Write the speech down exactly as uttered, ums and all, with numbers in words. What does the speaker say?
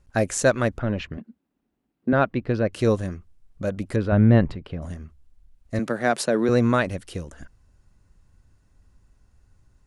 I accept my punishment. Not because I killed him, but because I meant to kill him. And perhaps I really might have killed him.